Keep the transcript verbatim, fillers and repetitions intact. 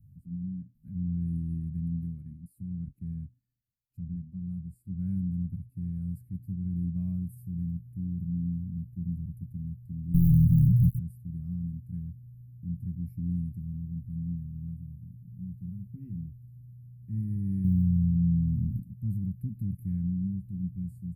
secondo me è uno dei, dei migliori, non solo perché ha delle ballate stupende, ma perché ha scritto pure dei vals, dei notturni, i notturni soprattutto li metti lì, mentre stai studiando, mentre, mentre cucini, ti fanno compagnia, quelli là sono molto tranquilli. E poi soprattutto perché è molto complesso da